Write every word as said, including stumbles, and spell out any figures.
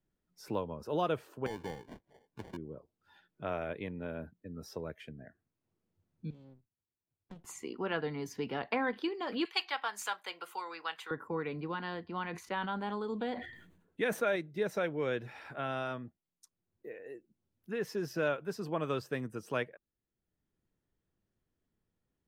slow-mos, a lot of fuego, if you will, uh, in the in the selection there. Mm. Let's see what other news we got. Eric, you know, you picked up on something before we went to recording. Do you want to do you want to expound on that a little bit? Yes, I yes I would. Um, this is uh, this is one of those things that's like